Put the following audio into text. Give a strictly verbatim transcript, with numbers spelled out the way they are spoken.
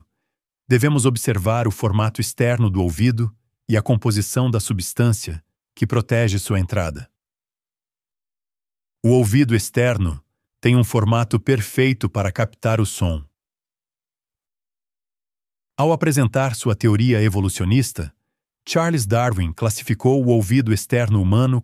Devemos observar o formato externo do ouvido e a composição da substância que protege sua entrada. O ouvido externo tem um formato perfeito para captar o som. Ao apresentar sua teoria evolucionista, Charles Darwin classificou o ouvido externo humano